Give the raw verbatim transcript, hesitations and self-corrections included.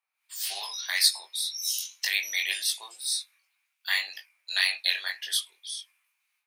four high schools, three middle schools, and nine elementary schools.